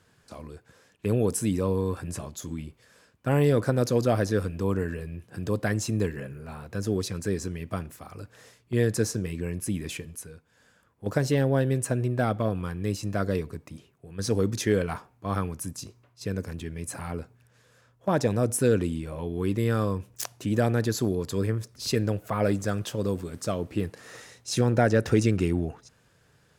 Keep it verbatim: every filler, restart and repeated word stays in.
少了，连我自己都很少注意。当然也有看到周遭还是有很多的人，很多担心的人啦，但是我想这也是没办法了，因为这是每个人自己的选择。我看现在外面餐厅大爆满，内心大概有个底，我们是回不去了啦，包含我自己，现在的感觉没差了。话讲到这里哦，我一定要提到，那就是我昨天限动发了一张臭豆腐的照片，希望大家推荐给我。